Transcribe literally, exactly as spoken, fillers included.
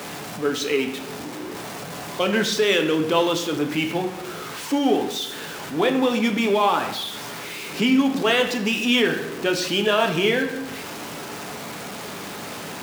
Verse eight. Understand, O dullest of the people, fools, when will you be wise? He who planted the ear, does he not hear?